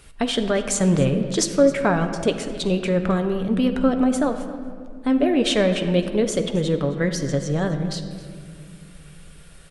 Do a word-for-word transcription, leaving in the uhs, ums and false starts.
I should like someday, just for a trial, to take such nature upon me and be a poet myself. I am very sure I should make no such miserable verses as the others.